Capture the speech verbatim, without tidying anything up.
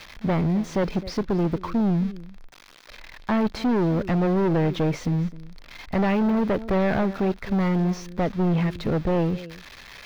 Then said Hypsipyle the queen, I too am a ruler, Jason, and I know that there are great commands that we have to obey.